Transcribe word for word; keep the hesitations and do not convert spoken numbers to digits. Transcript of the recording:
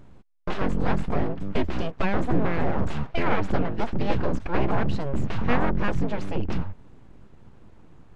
Has less than fifty thousand miles. Here are some of this vehicle's great options. Power passenger seat,